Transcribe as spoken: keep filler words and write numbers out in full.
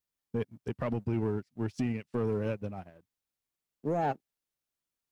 they, they probably were, were seeing it further ahead than I had. Yeah.